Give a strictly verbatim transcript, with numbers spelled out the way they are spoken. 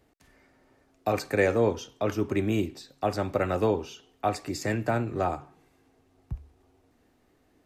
Els creadors, els oprimits, els emprenedors, els qui senten la.